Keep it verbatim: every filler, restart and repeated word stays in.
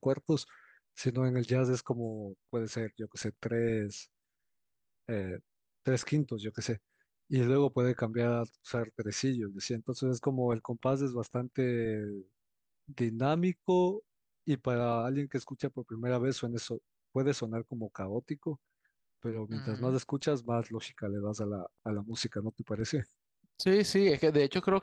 cuerpos, sino en el jazz es como, puede ser, yo que sé, tres, eh, tres quintos, yo que sé, y luego puede cambiar a usar tresillos, decía. Entonces es como el compás es bastante dinámico y para alguien que escucha por primera vez suena eso, puede sonar como caótico, pero mientras más Ujú. escuchas, más lógica le das a la, a la música, ¿no te parece? Sí, sí, es que de hecho creo